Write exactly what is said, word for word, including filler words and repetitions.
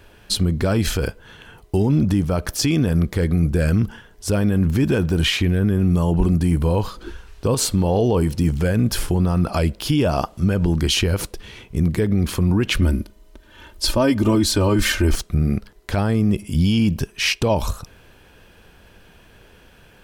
McGuire und die Vakzinen gegen dem seinen wieder erschienen in Melbourne die Woche, das mal auf die Wand von einem IKEA-Möbelgeschäft in Gegend von Richmond. Zwei große Aufschriften, kein Jid Stoch.